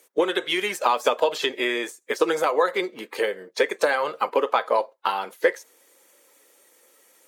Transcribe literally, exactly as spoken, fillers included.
One of the beauties of self-publishing is if something's not working, you can take it down and put it back up and fix it.